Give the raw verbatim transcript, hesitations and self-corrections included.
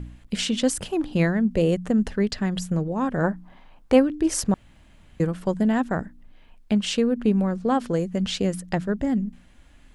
If she just came here and bathed them three times in the water, they would be smaller and beautiful than ever, and she would be more lovely than she has ever been.